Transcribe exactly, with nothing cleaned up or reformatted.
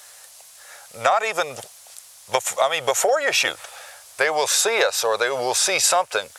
Not even, bef- I mean, before you shoot. They will see us or they will see something